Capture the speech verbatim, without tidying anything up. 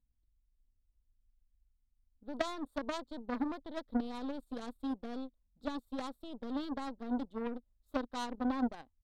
विधान सभा च बहुमत रक्खने आह्‌ले सियासी दल जां सियासी दलें दा गंढ जोड़ सरकार बनांदा ऐ।